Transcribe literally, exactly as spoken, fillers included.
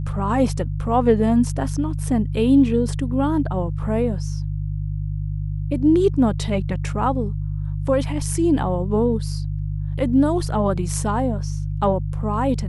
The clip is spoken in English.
surprised that Providence does not send angels to grant our prayers. It need not take the trouble, for it has seen our woes. It knows our desires, our pride